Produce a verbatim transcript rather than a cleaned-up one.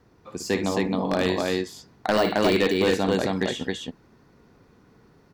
the signal, signal wise. I like I like data, data for Christian.